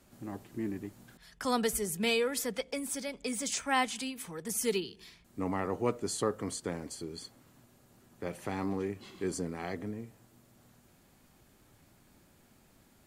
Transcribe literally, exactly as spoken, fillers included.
in our community. Columbus's mayor said the incident is a tragedy for the city. No matter what the circumstances, that family is in agony.